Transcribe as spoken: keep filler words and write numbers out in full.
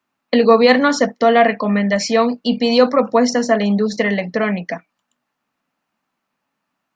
El gobierno aceptó la recomendación y pidió propuestas a la industria electrónica.